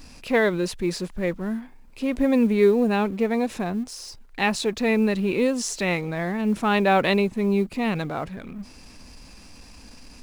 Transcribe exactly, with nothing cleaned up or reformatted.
care of this piece of paper, keep him in view without giving offense, ascertain that he is staying there, and find out anything you can about him.